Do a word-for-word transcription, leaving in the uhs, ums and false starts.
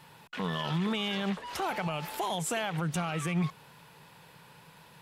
Oh man, talk about false advertising.